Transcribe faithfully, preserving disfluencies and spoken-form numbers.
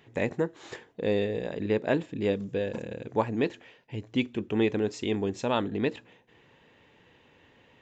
بتاعتنا آه اللي هي بألف، اللي هي بواحد متر، هيديك تلتمية تمانية وتسعين فاصلة سبعة مليمتر.